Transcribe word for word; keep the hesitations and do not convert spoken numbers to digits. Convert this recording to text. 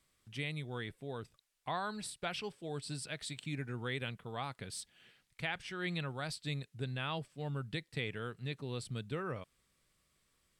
January fourth, armed special forces executed a raid on Caracas, capturing and arresting the now former dictator, Nicolas Maduro.